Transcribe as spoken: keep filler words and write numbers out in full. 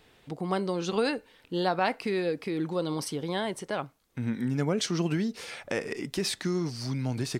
beaucoup moins dangereux là-bas que, que le gouvernement syrien, et cetera. Nina Walsh, aujourd'hui, euh, qu'est-ce que vous demandez ? C'est